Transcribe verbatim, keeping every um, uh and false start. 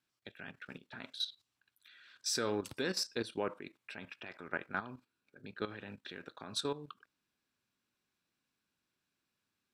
it ran twenty times. So this is what we're trying to tackle right now. Let me go ahead and clear the console.